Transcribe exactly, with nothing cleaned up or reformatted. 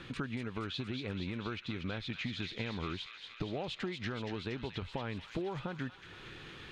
Stanford University and the University of Massachusetts Amherst, the Wall Street Journal was able to find four hundred